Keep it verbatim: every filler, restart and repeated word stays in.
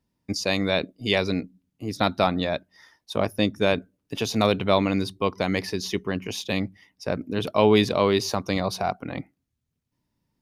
and saying that he hasn't, he's not done yet. So I think that it's just another development in this book that makes it super interesting. Is that there's always, always something else happening.